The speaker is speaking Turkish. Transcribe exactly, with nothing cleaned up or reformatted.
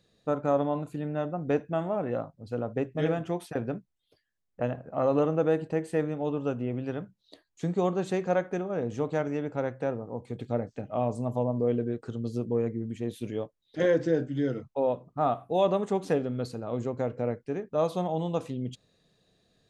süper kahramanlı filmlerden Batman var ya, mesela Batman'i ben Evet. çok sevdim. Yani aralarında belki tek sevdiğim odur da diyebilirim. Çünkü orada şey karakteri var ya, Joker diye bir karakter var. O kötü karakter. Ağzına falan böyle bir kırmızı boya gibi bir şey sürüyor. Evet, evet, biliyorum. O ha o adamı çok sevdim mesela, o Joker karakteri. Daha sonra onun da filmi çıktı.